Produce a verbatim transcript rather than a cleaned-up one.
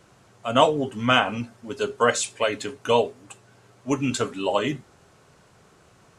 An old man with a breastplate of gold wouldn't have lied.